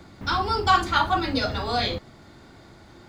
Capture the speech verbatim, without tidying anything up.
เอามึงตอนเช้าคนมันเยอะนะเว้ย